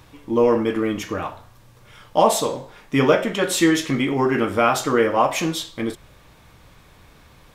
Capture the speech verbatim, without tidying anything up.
lower mid-range growl. Also, the Electrojet series can be ordered in a vast array of options, and it's